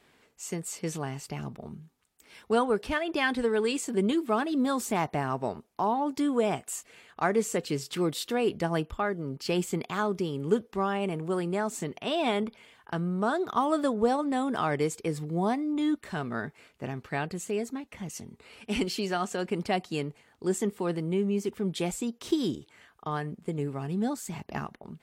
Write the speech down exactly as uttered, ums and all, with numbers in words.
since his last album. Well, we're counting down to the release of the new Ronnie Milsap album, all duets. Artists such as George Strait, Dolly Parton, Jason Aldean, Luke Bryan, and Willie Nelson. And among all of the well-known artists is one newcomer that I'm proud to say is my cousin. And she's also a Kentuckian. Listen for the new music from Jessie Key on the new Ronnie Milsap album.